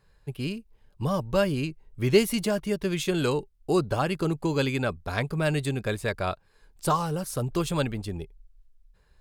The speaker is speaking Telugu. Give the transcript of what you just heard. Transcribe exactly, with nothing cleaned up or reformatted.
వాస్తవానికి, మా అబ్బాయి విదేశీ జాతీయత విషయంలో ఓ దారి కనుక్కోగలిగిన బ్యాంకు మేనేజర్ను కలిసాక చాలా సంతోషమనిపించింది.